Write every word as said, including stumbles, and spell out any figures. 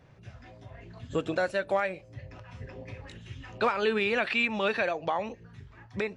Rồi chúng ta sẽ quay. Các bạn lưu ý là khi mới khởi động bóng, bên